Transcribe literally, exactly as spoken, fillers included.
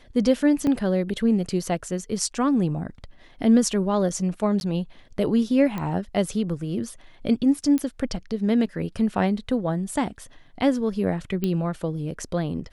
The difference in color between the two sexes is strongly marked, and Mister Wallace informs me that we here have, as he believes, an instance of protective mimicry confined to one sex, as will hereafter be more fully explained.